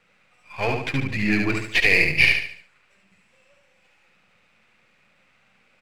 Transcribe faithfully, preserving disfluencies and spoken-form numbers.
How to deal with change.